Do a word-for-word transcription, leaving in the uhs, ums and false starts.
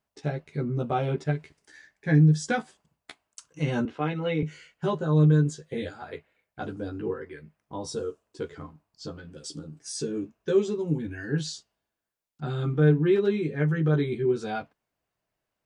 tech and the biotech kind of stuff. And finally, Health Elements A I out of Bend, Oregon, also took home some investment. So those are the winners. Um, but really, everybody who was at